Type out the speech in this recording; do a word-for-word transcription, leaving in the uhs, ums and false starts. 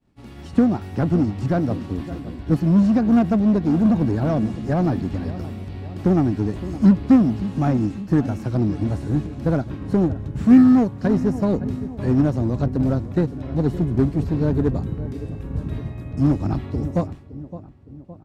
貴重な逆に時間だっていう、要するに短くなった分だけいろんなことやら、やらないといけないと。トーナメントでいっぷんまえに釣れた魚もいますよね。だからその糞の大切さを、えー、皆さん分かってもらって、また一つ勉強していただければいいのかなとは